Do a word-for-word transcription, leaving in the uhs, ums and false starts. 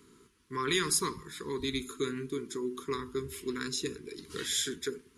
玛利亚萨尔是奥地利克恩顿州克拉根福兰县的一个市镇。